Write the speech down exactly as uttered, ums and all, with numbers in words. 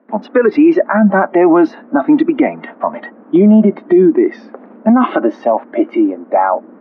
responsibilities and that there was nothing to be gained from it. You needed to do this. Enough of the self-pity and doubt.